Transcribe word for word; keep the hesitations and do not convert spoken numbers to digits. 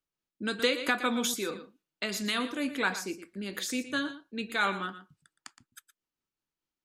No té cap emoció, és neutre i clàssic, ni excita ni calma.